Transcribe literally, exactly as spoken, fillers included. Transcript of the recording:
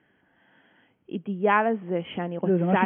האידיאל הזה שאני רוצה